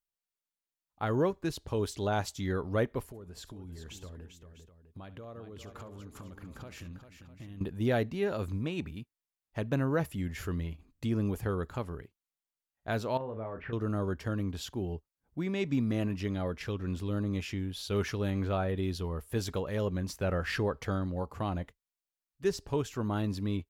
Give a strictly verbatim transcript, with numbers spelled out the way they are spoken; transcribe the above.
I wrote this post last year right before the school year started. My daughter was recovering from a concussion, and the idea of maybe had been a refuge for me dealing with her recovery. As all of our children are returning to school, we may be managing our children's learning issues, social anxieties, or physical ailments that are short-term or chronic. This post reminds me